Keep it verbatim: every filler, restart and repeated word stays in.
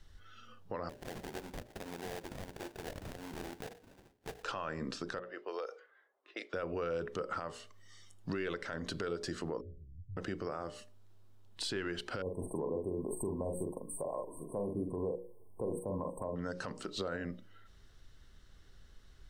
what I kind, the kind of people that keep their word but have real accountability for what the people that have serious purpose to what they're doing but still measure themselves. The kind of people that don't spend much time in their comfort zone